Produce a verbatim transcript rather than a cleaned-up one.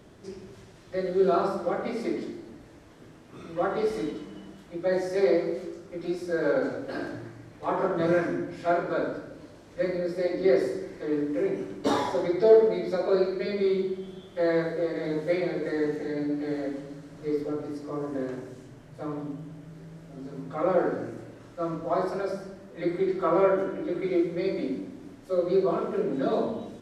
Then you will ask, what is it? What is it? If I say it is uh, watermelon sherbet, then you say, yes, I will drink. So without me, suppose it may be uh, uh, uh, uh, uh, this what is called uh, some, some colored, some poisonous liquid colored liquid it may be. So we want to know